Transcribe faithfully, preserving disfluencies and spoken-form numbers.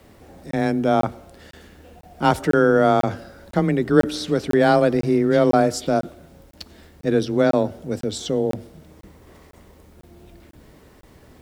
And uh, after uh, coming to grips with reality, he realized that it is well with his soul.